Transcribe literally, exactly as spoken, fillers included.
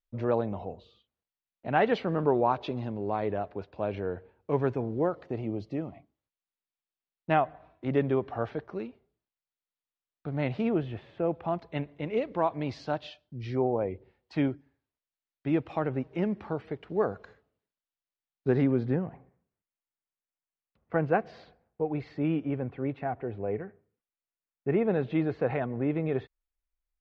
drilling the holes. And I just remember watching him light up with pleasure over the work that he was doing. Now, he didn't do it perfectly, but man, he was just so pumped. And, and it brought me such joy to be a part of the imperfect work that he was doing. Friends, that's what we see even three chapters later. That even as Jesus said, hey, I'm leaving you to